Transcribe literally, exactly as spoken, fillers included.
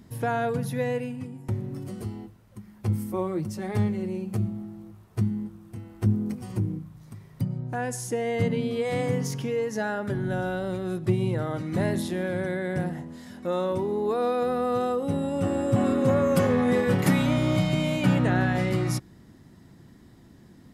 If I was ready for eternity, I said yes, 'cause I'm in love beyond measure. Oh, oh, oh, oh, your green eyes